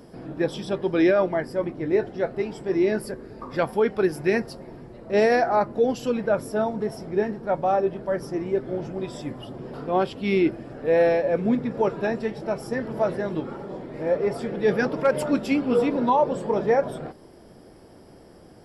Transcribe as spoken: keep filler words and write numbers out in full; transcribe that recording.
de Assis Chateaubriand, o Marcel Micheletto, que já tem experiência, já foi presidente, é a consolidação desse grande trabalho de parceria com os municípios. Então acho que é, é muito importante a gente estar sempre fazendo é, esse tipo de evento para discutir, inclusive, novos projetos.